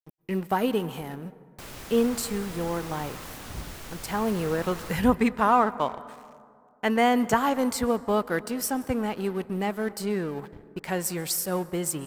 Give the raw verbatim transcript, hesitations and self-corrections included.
inviting him into your life. I'm telling you, it'll, it'll be powerful. And then dive into a book or do something that you would never do because you're so busy.